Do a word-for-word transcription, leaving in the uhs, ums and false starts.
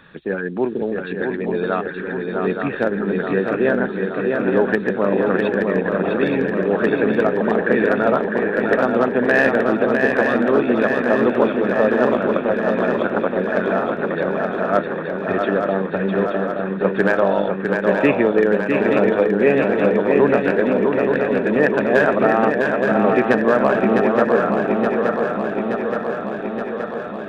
Universidad de Edimburgo, una chica que viene de la de Pisa, de la Universidad Italiana, y luego gente por la Universidad de Madrid, luego gente también de la comarca de Granada, empezando durante el mes, gratuitamente escapando y aplicando por su estado de la puerta de la mano, esa capacidad de la de hecho ya están saliendo los primeros vestigios de vestigios, ha ido bien, ha ido con luna, se quedó luna, luna, también esta noche habrá noticias nuevas, noticias nuevas, noticias nuevas.